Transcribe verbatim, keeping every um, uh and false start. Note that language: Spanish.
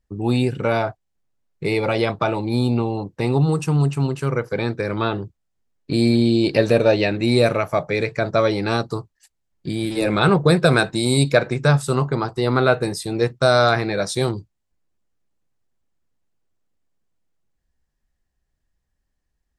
Luisra, eh, Brian Palomino. Tengo muchos, muchos, muchos referentes, hermano. Y el de Dayan Díaz, Rafa Pérez canta vallenato. Y hermano, cuéntame a ti, ¿qué artistas son los que más te llaman la atención de esta generación?